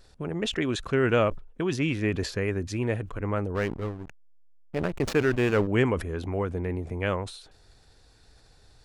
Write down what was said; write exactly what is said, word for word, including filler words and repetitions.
When a mystery was cleared up, it was easy to say that Xena had put him on the right road, and I considered it a whim of his more than anything else.